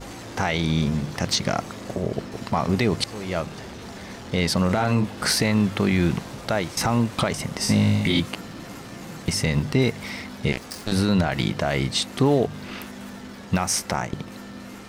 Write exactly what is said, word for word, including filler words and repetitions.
隊員たちがこう、まあ、腕を競い合うみたいな、えー、そのランク戦というのだいさんかい戦ですね。 ビー 戦で、えー、鈴成大地と那須隊員